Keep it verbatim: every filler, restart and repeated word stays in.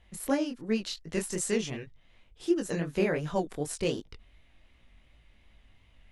Slade reached this decision, he was in a very hopeful state.